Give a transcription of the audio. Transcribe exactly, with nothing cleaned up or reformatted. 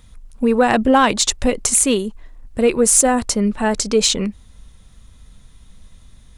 We were obliged to put to sea, but it was certain perdition.